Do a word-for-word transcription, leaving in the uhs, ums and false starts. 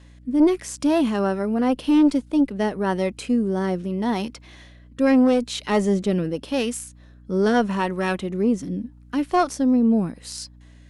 The next day, however, when I came to think of that rather too lively night, during which, as is generally the case, love had routed reason, I felt some remorse.